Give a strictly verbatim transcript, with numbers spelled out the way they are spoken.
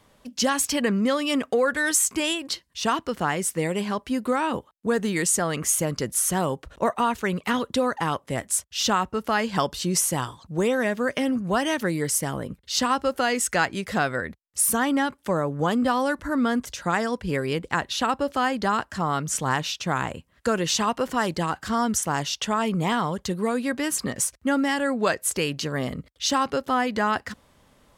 Just hit a million orders stage? Shopify's there to help you grow. Whether you're selling scented soap or offering outdoor outfits, Shopify helps you sell. Wherever and whatever you're selling, Shopify's got you covered. Sign up for a one dollar per month trial period at shopify.com slash try. Go to shopify.com slash try now to grow your business, no matter what stage you're in. Shopify dot com.